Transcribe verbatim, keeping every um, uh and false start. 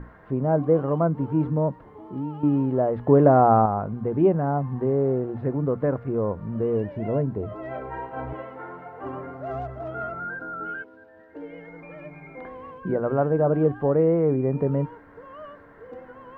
final del romanticismo y la escuela de Viena del segundo tercio del siglo veinte. Y al hablar de Gabriel Fauré, evidentemente